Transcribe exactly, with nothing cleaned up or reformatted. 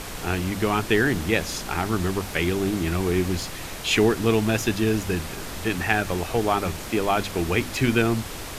Uh, you go out there and yes, I remember failing. You know, it was short little messages that didn't have a whole lot of theological weight to them.